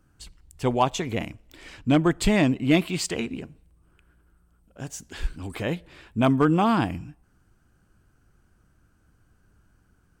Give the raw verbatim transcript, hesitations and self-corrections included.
to watch a game. Number ten, Yankee Stadium. That's okay. Number nine,